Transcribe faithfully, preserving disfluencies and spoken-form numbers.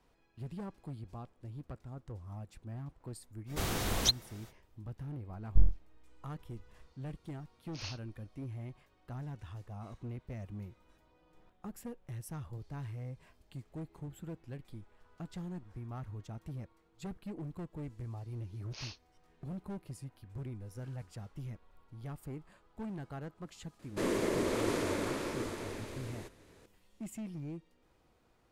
यदि आपको ये बात नहीं पता तो आज मैं आपको इस वीडियो के माध्यम से बताने वाला हूँ आखिर लड़कियाँ क्यों धारण करती हैं काला धागा अपने पैर में। अक्सर ऐसा होता है कि कोई खूबसूरत लड़की अचानक बीमार हो जाती है, जबकि उनको कोई बीमारी नहीं होती। उनको किसी की बुरी नज़र लग जाती है या फिर कोई नकारात्मक शक्ति होती है। इसीलिए